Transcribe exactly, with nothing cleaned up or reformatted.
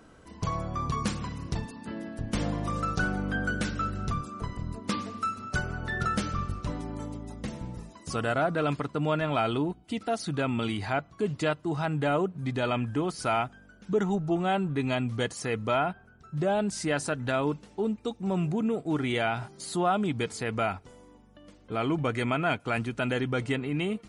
Saudara, dalam pertemuan yang lalu, kita sudah melihat kejatuhan Daud di dalam dosa berhubungan dengan Batseba dan siasat Daud untuk membunuh Uria, suami Batseba. Lalu bagaimana kelanjutan dari bagian ini?